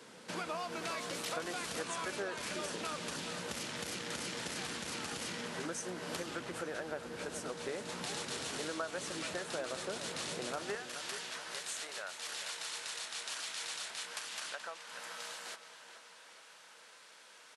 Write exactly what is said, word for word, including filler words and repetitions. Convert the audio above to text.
Kann ich jetzt bitte schießen? Wir müssen ihn wirklich vor den Angreifern beschützen, okay? Nehmen wir mal besser die Schnellfeuerwaffe. Den haben wir. Jetzt den da. Na komm.